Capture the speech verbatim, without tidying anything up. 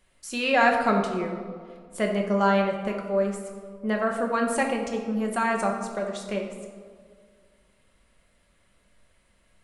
"See, I've come to you," said Nikolai in a thick voice, never for one second taking his eyes off his brother's face.